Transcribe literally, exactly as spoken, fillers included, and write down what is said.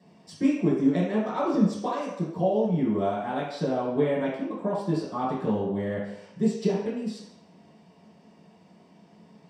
speak with you. And I was inspired to call you, uh, Alex, uh, when I came across this article where this Japanese